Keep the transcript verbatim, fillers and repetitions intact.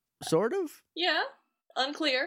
Sort of? Yeah. Unclear.